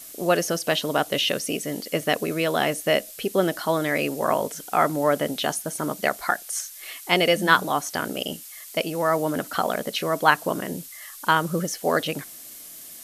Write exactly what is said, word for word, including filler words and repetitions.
what is so special about this show Seasoned is that we realize that people in the culinary world are more than just the sum of their parts. And it is not lost on me that you are a woman of color, that you are a Black woman um, who is forging